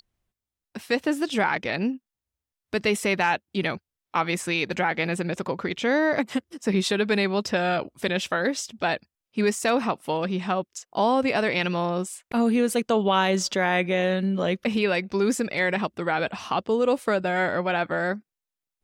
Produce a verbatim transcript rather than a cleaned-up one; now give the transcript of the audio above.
Fifth is the dragon, but they say that, you know, obviously the dragon is a mythical creature, so he should have been able to finish first, but he was so helpful. He helped all the other animals. Oh, he was like the wise dragon. Like he like blew some air to help the rabbit hop a little further or whatever.